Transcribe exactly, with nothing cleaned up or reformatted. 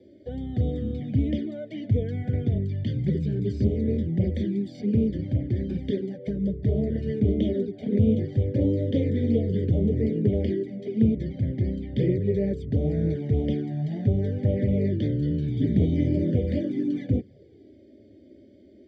Oh, you are the girl. Every time you see me, what do you see? I feel like I'm a born and another queen. Oh, baby, you're the only thing I really need. Baby, that's why. You know you wanna come, you